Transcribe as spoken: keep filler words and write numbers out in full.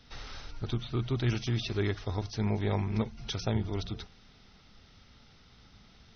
No tu, tu, tutaj rzeczywiście, tak jak fachowcy mówią, no czasami po prostu